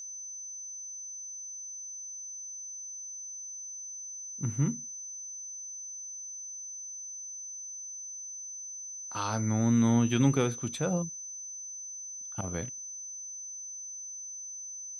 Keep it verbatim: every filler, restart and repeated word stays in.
Ujú. Ah, no, no, yo nunca había escuchado. A ver.